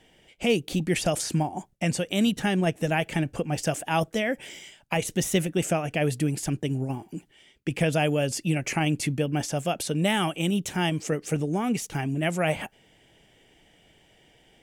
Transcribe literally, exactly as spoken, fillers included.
hey, keep yourself small. And so anytime like that I kind of put myself out there, I specifically felt like I was doing something wrong because I was, you know, trying to build myself up. So now anytime for, for the longest time, whenever I